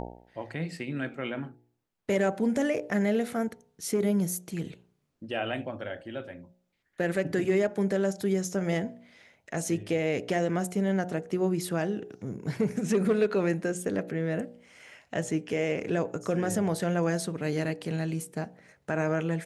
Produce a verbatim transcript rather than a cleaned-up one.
Ok, sí, no hay problema. Pero apúntale An Elephant Sitting Still. Ya la encontré, aquí la tengo. Perfecto, yo ya apunté las tuyas también, así Sí, que, que además tienen atractivo visual, según lo comentaste la primera. Así que lo- con más sí. emoción la voy a subrayar aquí en la lista para verla el